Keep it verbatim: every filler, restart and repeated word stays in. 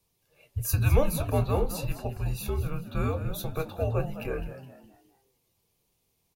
Il se demande cependant si les propositions de l'auteur ne sont pas trop radicales.